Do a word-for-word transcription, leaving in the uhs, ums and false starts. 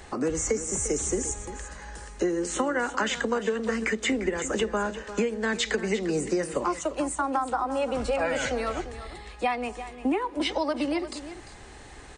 Böyle sessiz sessiz. Ee, sonra aşkıma dön ben kötüyüm biraz. Acaba yayından çıkabilir miyiz diye sor. Az çok insandan da anlayabileceğimi evet. düşünüyorum. Yani ne yapmış olabilir ki?